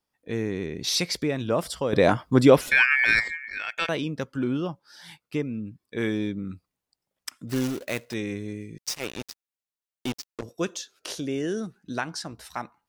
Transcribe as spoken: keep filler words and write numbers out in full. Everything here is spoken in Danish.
øh, Shakespeare in Love, tror jeg det er, hvor de opfører, der er en, der bløder gennem øh, ved at øh, tage et, et rødt klæde langsomt frem,